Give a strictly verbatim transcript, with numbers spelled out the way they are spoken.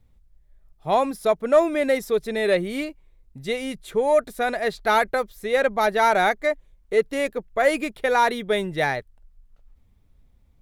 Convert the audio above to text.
हम सपनहुमे नहि सोचने रही जे ई छोट सन स्टार्टअप शेयर बाजारक एतेक पैघ खेलाड़ी बनि जायत।